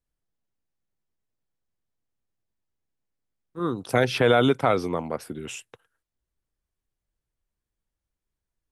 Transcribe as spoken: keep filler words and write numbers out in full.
Hmm, sen şelale tarzından bahsediyorsun.